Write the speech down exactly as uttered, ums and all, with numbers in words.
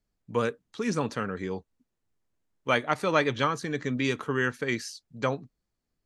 but please don't turn her heel. Like, I feel like if John Cena can be a career face, don't